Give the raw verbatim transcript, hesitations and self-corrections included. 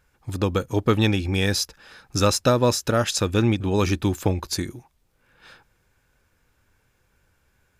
V dobe opevnených miest zastával strážca veľmi dôležitú funkciu.